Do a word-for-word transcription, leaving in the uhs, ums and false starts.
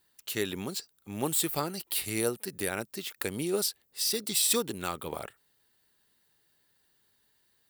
کھیلہِ منٛز منصفانہٕ کھیل تہٕ دیانتٕچ کمی ٲس سیٚد سیوٚد ناگوار۔